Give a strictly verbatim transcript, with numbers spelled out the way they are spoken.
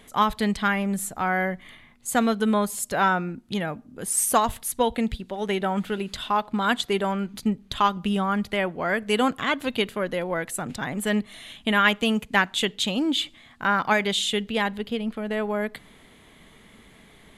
oftentimes are some of the most, um, you know, soft-spoken people. They don't really talk much. They don't talk beyond their work. They don't advocate for their work sometimes. And, you know, I think that should change. Uh, artists should be advocating for their work.